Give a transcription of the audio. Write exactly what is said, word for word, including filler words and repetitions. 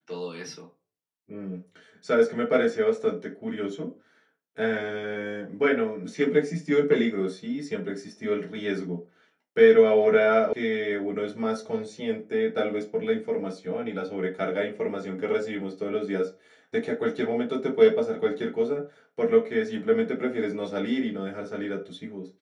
todo eso. Mm, ¿Sabes qué me parece bastante curioso? Eh, bueno, siempre ha existido el peligro, sí, siempre ha existido el riesgo, pero ahora que uno es más consciente, tal vez por la información y la sobrecarga de información que recibimos todos los días, de que a cualquier momento te puede pasar cualquier cosa, por lo que simplemente prefieres no salir y no dejar salir a tus hijos.